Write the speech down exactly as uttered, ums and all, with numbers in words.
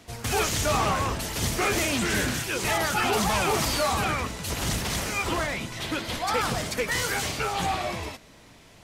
Danger! Air combo! Great! Take, take!